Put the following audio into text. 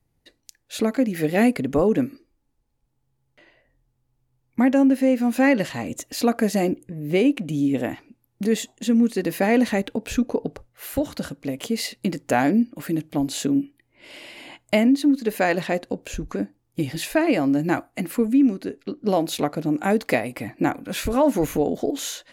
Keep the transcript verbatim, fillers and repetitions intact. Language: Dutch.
Slakken die verrijken de bodem. Maar dan de V van veiligheid. Slakken zijn weekdieren, dus ze moeten de veiligheid opzoeken op vochtige plekjes in de tuin of in het plantsoen. En ze moeten de veiligheid opzoeken jegens vijanden. Nou, en voor wie moeten landslakken dan uitkijken? Nou, dat is vooral voor vogels